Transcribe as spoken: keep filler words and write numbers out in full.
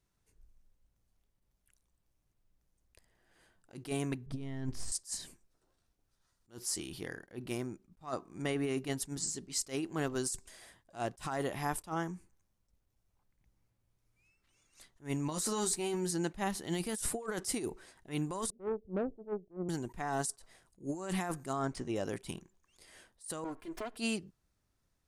A game against, let's see here, a game maybe against Mississippi State when it was uh, tied at halftime. I mean, most of those games in the past, and against Florida too. I mean, most most of those games in the past would have gone to the other team. So Kentucky